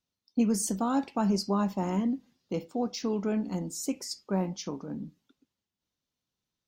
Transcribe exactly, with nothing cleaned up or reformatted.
He was survived by his wife Anne, their four children and six grandchildren.